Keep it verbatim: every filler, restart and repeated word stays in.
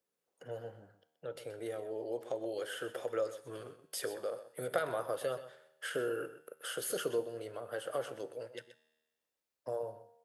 哦，那挺厉害。我我跑步我是跑不了这么久的，因为半马好像是是四十多公里吗？还是二十多公里？哦，